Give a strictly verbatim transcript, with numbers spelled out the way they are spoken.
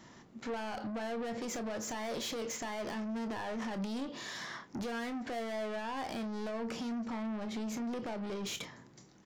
biographies about Syed Sheikh Syed Ahmad Al-Hadi, John Pereira and Low Kim Pong was recently published.